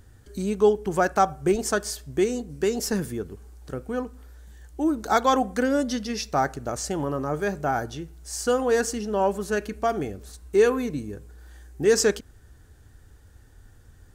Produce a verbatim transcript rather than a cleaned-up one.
Eagle, tu vai estar tá bem, bem, bem servido, tranquilo? O, agora o grande destaque da semana, na verdade, são esses novos equipamentos. Eu iria nesse aqui